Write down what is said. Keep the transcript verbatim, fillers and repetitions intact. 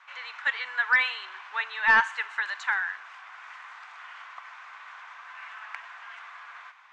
did he put in the rain when you asked him for the turn?